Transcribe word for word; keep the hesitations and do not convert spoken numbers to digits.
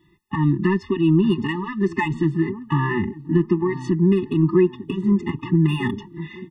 Um, that's what he means. I love this guy says that uh, that the word submit in Greek isn't a command.